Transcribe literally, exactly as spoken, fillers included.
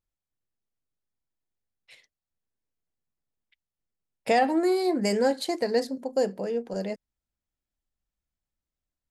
Carne de noche, tal vez un poco de pollo podría.